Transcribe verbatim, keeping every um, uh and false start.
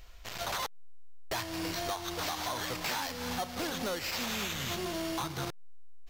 That is not the ultimate. A prisoner sees on the